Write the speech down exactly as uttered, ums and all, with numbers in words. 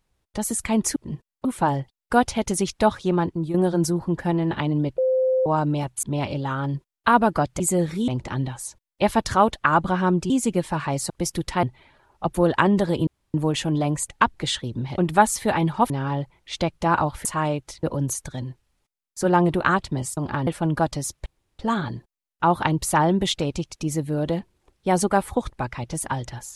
Das ist kein Zufall. Gott hätte sich doch jemanden Jüngeren suchen können, einen mit mehr, mehr Elan. Aber Gott, diese Rie denkt anders. Er vertraut Abraham die riesige Verheißung, bist du Teil, obwohl andere ihn wohl schon längst abgeschrieben hätten. Und was für ein Hoffnung steckt da auch für Zeit für uns drin. Solange du atmest, an von Gottes Plan. Auch ein Psalm bestätigt diese Würde, ja sogar Fruchtbarkeit des Alters.